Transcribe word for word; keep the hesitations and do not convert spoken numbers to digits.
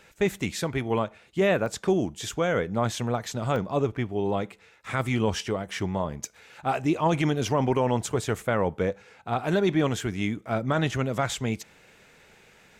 fifty. Some people were like, yeah, that's cool. Just wear it. Nice and relaxing at home. Other people were like, have you lost your actual mind? Uh, the argument has rumbled on on Twitter a fair old bit. Uh, and let me be honest with you, uh, management have asked me to